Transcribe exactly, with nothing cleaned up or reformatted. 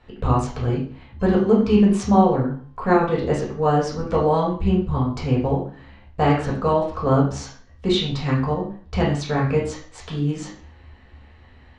possibly, but it looked even smaller, crowded as it was with the long ping-pong table, bags of golf clubs, fishing tackle, tennis rackets, skis.